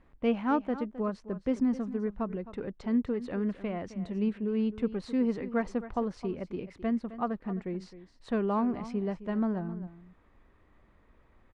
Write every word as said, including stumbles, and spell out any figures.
They held that it was the business of the Republic to attend to its own affairs and to leave Louis to pursue his aggressive policy at the expense of other countries, so long as he left them alone.